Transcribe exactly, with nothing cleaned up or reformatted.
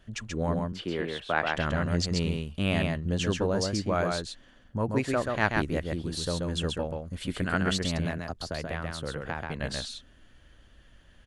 Warm tears splashed down on his knee, and, miserable as he was, Mowgli felt happy that he was so miserable, if you can understand that upside-down sort of happiness.